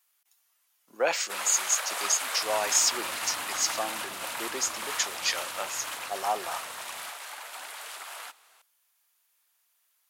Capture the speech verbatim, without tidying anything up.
References to this dry sweet is found in the Buddhist literature as halala.